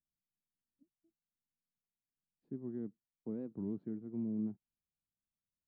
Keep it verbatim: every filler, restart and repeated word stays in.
Sí, porque puede producirse como una